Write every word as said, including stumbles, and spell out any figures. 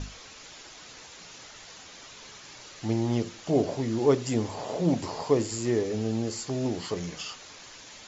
Мне похую один худ хозяина не слушаешь.